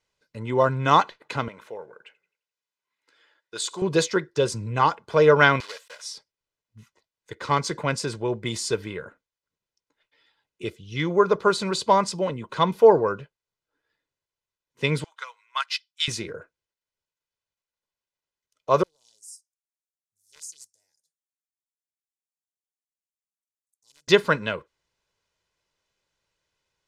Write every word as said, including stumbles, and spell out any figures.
and you are not coming forward, the school district does not play around with this. The consequences will be severe. If you were the person responsible and you come forward, things will go much easier. Otherwise, this is bad. Different note.